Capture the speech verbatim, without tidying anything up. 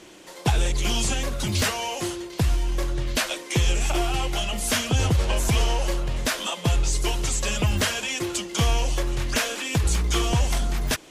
I like losing control. I get high when I'm feeling my flow. My mind is focused and I'm ready to go, ready to go.